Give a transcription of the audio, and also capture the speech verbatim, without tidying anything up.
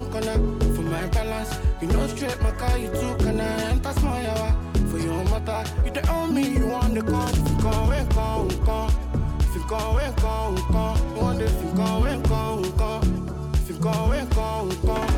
For my balance, you know straight my car, you too can I enter small yawa. For your mother, you don't own me, you want the call. If you go, we go, we go. If you go, we go, we go. You want if you go, we go, we go. If you go, we go, we go.